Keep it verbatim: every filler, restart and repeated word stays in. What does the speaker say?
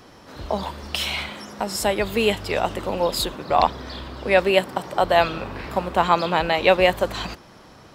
Och alltså så här, jag vet ju att det kommer gå superbra. Och jag vet att Adem kommer ta hand om henne. Jag vet att han